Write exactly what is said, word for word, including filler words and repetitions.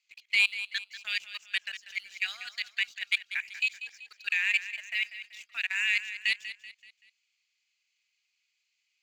que tem não só as movimentações religiosas, mas também artísticas e culturais, que recebem muitos corais, né?